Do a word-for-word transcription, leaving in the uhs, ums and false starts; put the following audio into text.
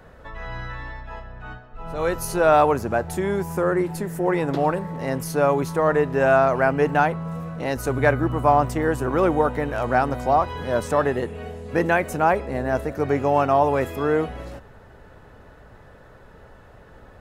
So it's, uh, what is it, about two thirty, two forty in the morning, and so we started uh, around midnight, and so we got a group of volunteers that are really working around the clock. Uh, started at midnight tonight, and I think they'll be going all the way through.